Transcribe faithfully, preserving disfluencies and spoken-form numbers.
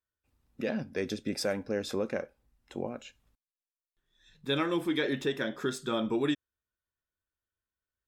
yeah, they'd just be exciting players to look at, to watch. Dan, I don't know if we got your take on Chris Dunn, but what do you